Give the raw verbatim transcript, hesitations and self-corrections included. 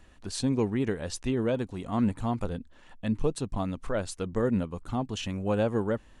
the single reader as theoretically omnicompetent and puts upon the press the burden of accomplishing whatever rep